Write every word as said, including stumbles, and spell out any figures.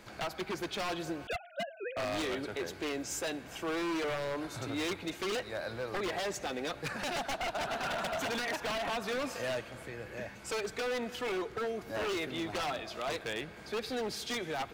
That's because the charge isn't on uh, you, okay. It's being sent through your arms to you. Can you feel it? Yeah, a little. Oh, bit. Your hair's standing up. So the next guy has yours? Yeah, I can feel it, yeah. So it's going through all three yeah, of you guys, right? Okay. So if something stupid happens,